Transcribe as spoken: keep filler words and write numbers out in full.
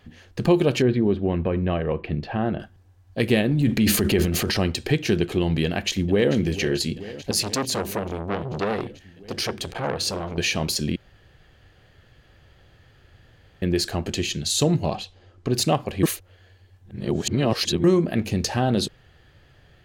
The polka dot jersey was worn by Nairo Quintana. Again, you'd be forgiven for trying to picture the Colombian actually wearing the jersey, as he did so for only one day, the trip to Paris along the Champs-Élysées. In this competition somewhat, but it's not what he... It was in the room, and Quintana's